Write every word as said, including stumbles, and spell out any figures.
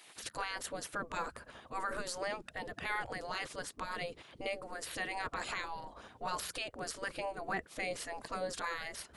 His glance was for Buck, over whose limp and apparently lifeless body Nig was setting up a howl, while Skeet was licking the wet face and closed eyes.